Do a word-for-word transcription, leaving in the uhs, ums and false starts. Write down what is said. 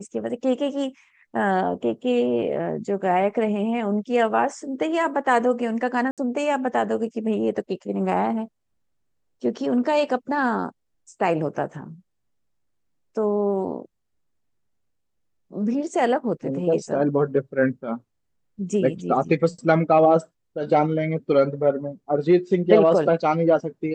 इसकी वजह केके की आ, केके जो गायक रहे हैं उनकी आवाज सुनते ही आप बता दोगे, उनका गाना सुनते ही आप बता दोगे कि भाई ये तो केके ने गाया है, क्योंकि उनका एक अपना स्टाइल होता था। तो भीड़ से अलग होते थे उनका ये सब। स्टाइल बहुत डिफरेंट था। जी लाइक जी जी, आतिफ असलम का आवाज पहचान लेंगे तुरंत भर में, अरिजीत सिंह की आवाज बिल्कुल पहचानी जा सकती है